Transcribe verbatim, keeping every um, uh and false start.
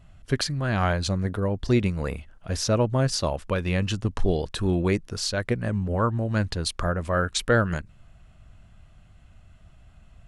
Fixing my eyes on the girl pleadingly, I settled myself by the edge of the pool to await the second and more momentous part of our experiment.